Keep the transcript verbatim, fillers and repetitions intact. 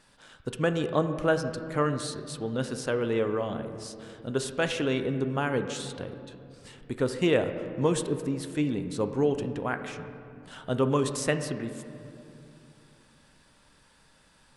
that many unpleasant occurrences will necessarily arise, and especially in the marriage state, because here most of these feelings are brought into action and are most sensibly